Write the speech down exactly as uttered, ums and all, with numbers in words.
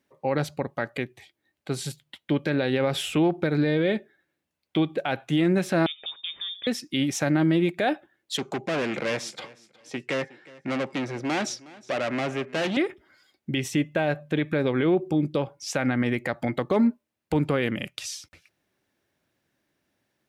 horas por paquete. Entonces tú te la llevas súper leve, tú atiendes a y Sana Médica se ocupa del resto. Así que no lo pienses más. Para más detalle, visita doble u doble u doble u punto sana medica punto com punto m x.